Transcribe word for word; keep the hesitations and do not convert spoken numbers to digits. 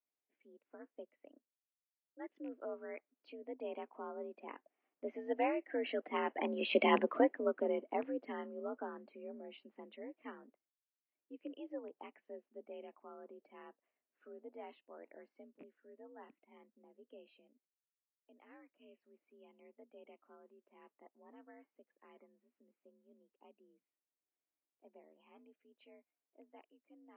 feed for fixing. Let's move over to the Data Quality tab. This is a very crucial tab, and you should have a quick look at it every time you log on to your Merchant Center account. You can easily access the Data Quality tab through the dashboard or simply through the left-hand navigation. In our case, we see under the Data Quality tab that one of our six items is missing unique I Ds. A very handy feature is that you can now